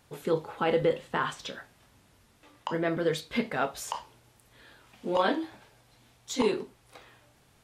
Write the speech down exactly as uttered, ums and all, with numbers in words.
will feel quite a bit faster. Remember, there's pickups. One, two,